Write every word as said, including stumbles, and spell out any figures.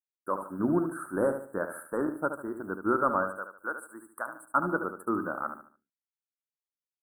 Doch nun schlägt der stellvertretende Bürgermeister plötzlich ganz andere Töne an.